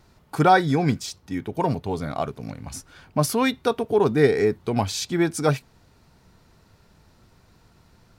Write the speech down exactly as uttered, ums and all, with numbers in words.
暗い夜道っていうところも当然あると思います。まあ、そういったところで、えーっとまあ、識別が